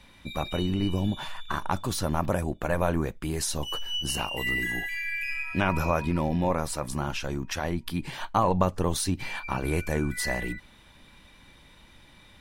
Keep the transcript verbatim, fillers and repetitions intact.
prílivom a ako sa na brehu prevaľuje piesok za odlivu. Nad hladinou mora sa vznášajú čajky, albatrosy a lietajúce ryby.